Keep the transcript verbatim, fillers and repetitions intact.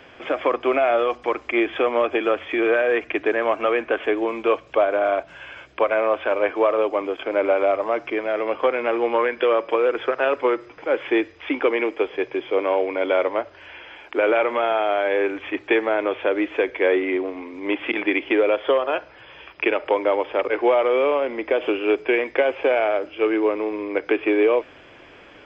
afortunados porque somos de las ciudades que tenemos noventa segundos para ponernos a resguardo cuando suena la alarma, que a lo mejor en algún momento va a poder sonar, porque hace cinco minutos este sonó una alarma. La alarma, el sistema nos avisa que hay un misil dirigido a la zona, que nos pongamos a resguardo. En mi caso, yo estoy en casa, yo vivo en una especie de off